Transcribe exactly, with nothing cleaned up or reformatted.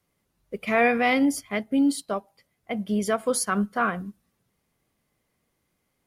The caravans had been stopped at Giza for some time.